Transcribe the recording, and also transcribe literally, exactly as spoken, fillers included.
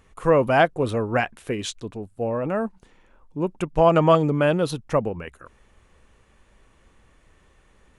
Krovac was a rat-faced little foreigner, looked upon among the men as a troublemaker.